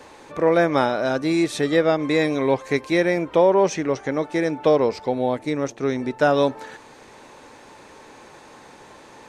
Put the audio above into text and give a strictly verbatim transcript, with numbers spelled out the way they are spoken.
Problema, allí se llevan bien los que quieren toros y los que no quieren toros, como aquí nuestro invitado